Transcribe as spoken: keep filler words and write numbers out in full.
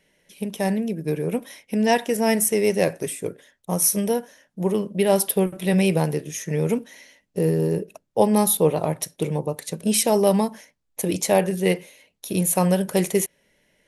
Hem kendim gibi görüyorum hem de herkes aynı seviyede yaklaşıyor. Aslında bunu biraz törpülemeyi ben de düşünüyorum. Ee, Ondan sonra artık duruma bakacağım. İnşallah ama tabii içeride de ki insanların kalitesi